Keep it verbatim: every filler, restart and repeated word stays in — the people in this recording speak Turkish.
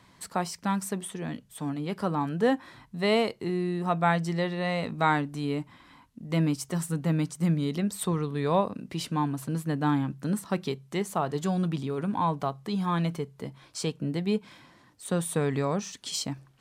Kaçtıktan kısa bir süre sonra yakalandı ve e, habercilere verdiği demeçte, aslında demeç demeyelim, soruluyor. Pişman mısınız, neden yaptınız? Hak etti, sadece onu biliyorum, aldattı, ihanet etti şeklinde bir söz söylüyor kişi.